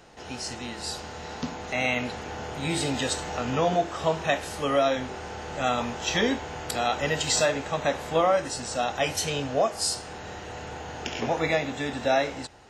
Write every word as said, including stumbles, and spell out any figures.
piece it is. And using just a normal compact fluoro um, tube, uh, energy saving compact fluoro, this is uh, eighteen watts. And what we're going to do today is